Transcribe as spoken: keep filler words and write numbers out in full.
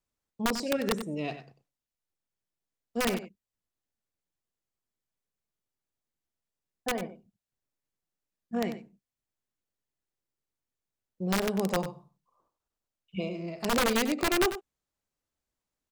面白いですね。はい。はい。はい。なるほど。へえ、あ、でもユニクロの